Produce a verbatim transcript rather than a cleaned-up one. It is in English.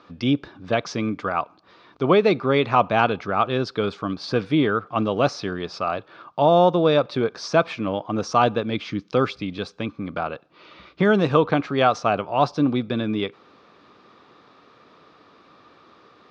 Deep, vexing drought. The way they grade how bad a drought is goes from severe on the less serious side, all the way up to exceptional on the side that makes you thirsty just thinking about it. Here in the hill country outside of Austin, we've been in the